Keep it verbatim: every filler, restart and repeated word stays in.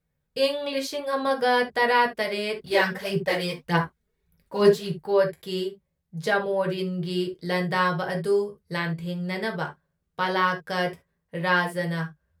ꯏꯪ ꯂꯤꯁꯤꯡ ꯑꯃꯒ ꯇꯔꯥꯇꯔꯦꯠ ꯌꯥꯡꯈꯩꯇꯔꯦꯠꯇ ꯀꯣꯓꯤꯀꯣꯗꯀꯤ ꯖꯥꯃꯣꯔꯤꯟꯒꯤ ꯂꯥꯟꯗꯥꯕ ꯑꯗꯨ ꯂꯥꯟꯊꯦꯡꯅꯅꯕ ꯄꯥꯂꯀꯗ ꯔꯥꯖꯥꯅ